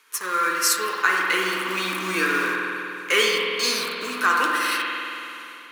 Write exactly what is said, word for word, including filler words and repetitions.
Euh, les sons aïe, aïe, oui, oui, euh, aïe, i, oui, pardon.